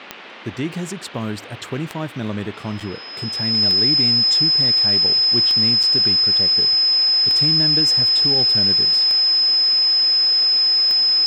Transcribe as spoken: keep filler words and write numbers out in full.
The dig has exposed a twenty-five millimetre conduit containing a lead-in two-pair cable which needs to be protected. The team members have two alternatives.